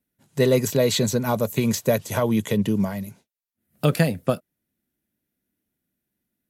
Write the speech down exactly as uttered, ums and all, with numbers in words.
the legislations and other things that how you can do mining. Okay, but